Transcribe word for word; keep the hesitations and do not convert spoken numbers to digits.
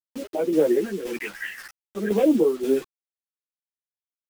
அதிகாரிகள் அங்கே வருகிறார்கள். அப்படி வரும்பொழுது